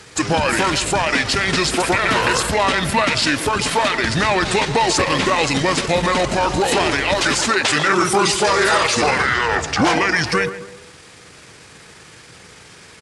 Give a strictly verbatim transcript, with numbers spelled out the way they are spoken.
The party. First Friday changes forever. It's flying flashy. First Fridays now at Club Boca. seven thousand West Palmetto Park Road. Friday, August sixth, and every first Friday after. Friday after. Where ladies drink